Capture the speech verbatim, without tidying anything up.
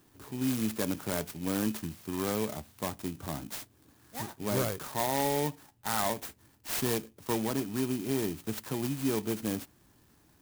please, Democrats, learn to throw a fucking punch. Yeah. Like, right. call out shit for what it really is. This collegial business